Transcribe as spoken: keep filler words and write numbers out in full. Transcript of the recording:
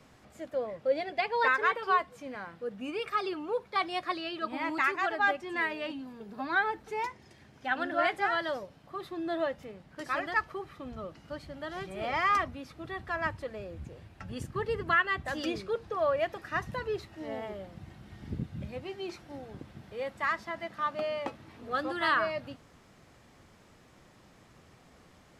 তো ওই জন্য দেখো টাকাটা পাচ্ছি না ও দিদি খালি মুখটা নিয়ে খালি এই রকম মুচি করে পাচ্ছি না এই ধোঁয়া হচ্ছে কেমন হয়েছে বলো খুব সুন্দর হয়েছে কালারটা খুব সুন্দর খুব সুন্দর হয়েছে হ্যাঁ বিস্কুটের কালার চলে এসেছে বিস্কুটই বানাচ্ছি বিস্কুট তো এ তো খাস্তা বিস্কুট হ্যাঁ হেভি বিস্কুট এ চার সাথে খাবে বন্ধুরা।